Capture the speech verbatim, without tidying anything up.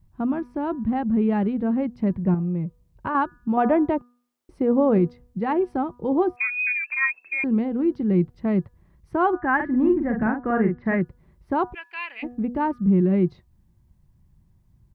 हमर सब भाई भैयारी रहैत छथि गाम में। आब मॉडर्न टेक्नोलॉजी सेहो अछि, जाहिसँ ओहो में रुचि लैत छथि। सब काज नीक जकाँ करैत छथि। सब प्रकारे विकास भेल अछि।